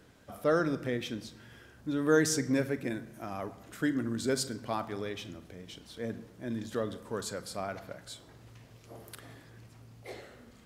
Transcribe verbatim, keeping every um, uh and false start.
A third of the patients, there's a very significant uh, treatment-resistant population of patients, and, and these drugs, of course, have side effects.